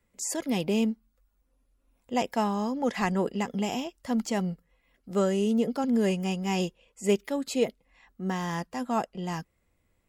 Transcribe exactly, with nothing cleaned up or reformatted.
suốt ngày đêm. Lại có một Hà Nội lặng lẽ, thâm trầm, với những con người ngày ngày dệt câu chuyện mà ta gọi là